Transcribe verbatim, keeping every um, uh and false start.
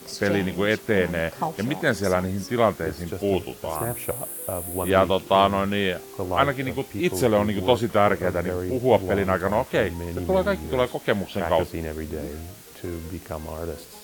peli niin kuin etenee ja miten siellä niihin tilanteisiin puututaan. Ja tota, no niin, ainakin niin kuin itselle on niin kuin tosi tärkeää niin puhua pelin aikana, okei, okay, se tulee, kaikki tulee kokemuksen kautta.